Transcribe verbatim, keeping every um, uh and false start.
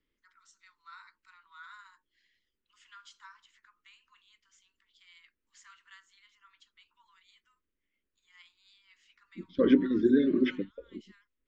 Dá pra você ver o Lago Paranoá. No final de tarde fica bem bonito, assim, porque o céu de Brasília geralmente é bem colorido. E aí fica meio O sol de rosa, Brasília, eu acho que é laranja.